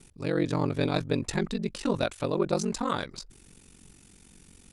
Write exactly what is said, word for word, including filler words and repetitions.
Larry Donovan, I've been tempted to kill that fellow a dozen times.